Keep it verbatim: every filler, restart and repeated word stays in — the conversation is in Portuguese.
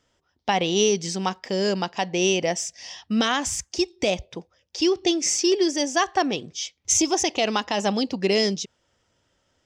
paredes, uma cama, cadeiras, mas que teto, que utensílios exatamente? Se você quer uma casa muito grande,